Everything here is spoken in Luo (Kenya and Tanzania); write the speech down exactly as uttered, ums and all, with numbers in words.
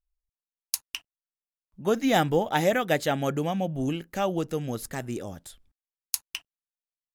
Godhiambo aheroga chamo oduma mobul kawuotho mos kadhi ot.